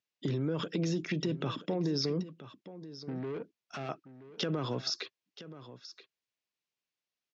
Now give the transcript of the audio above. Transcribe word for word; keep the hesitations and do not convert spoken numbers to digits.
Il meurt exécuté par pendaison le à Khabarovsk.